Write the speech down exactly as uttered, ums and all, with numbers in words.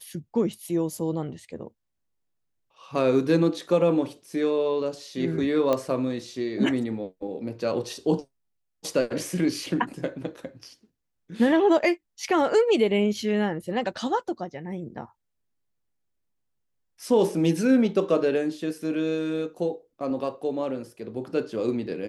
すっごい必要そうなんですけど。はい、腕の力も必要だし、うん、冬は寒いし、海にもめっちゃ落ち、落ちたりするし、みたいな感じ。なるほど。え、しかも海で練習なんですよ。なんか川とかじゃないんだ。そうっす。湖とかで練習するこあの学校もあるんですけど、僕たちは海で